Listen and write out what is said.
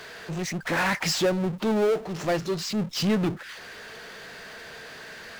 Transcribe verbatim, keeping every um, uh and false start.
Eu falei assim, caraca, isso é muito louco, faz todo sentido.